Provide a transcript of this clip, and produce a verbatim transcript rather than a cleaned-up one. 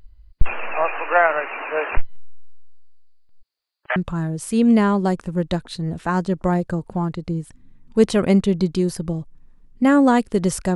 Possible ground reputation. Empires seem now like the reduction of algebraical quantities, which are interdeducible, now like the discovery